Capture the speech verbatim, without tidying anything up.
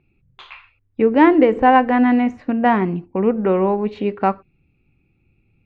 Uganda esalagana ne Sudan ku ludda olw'obukiikakkono.